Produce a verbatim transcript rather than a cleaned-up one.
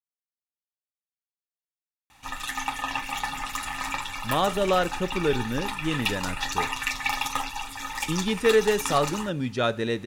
Mağazalar kapılarını yeniden açtı. İngiltere'de salgınla mücadelede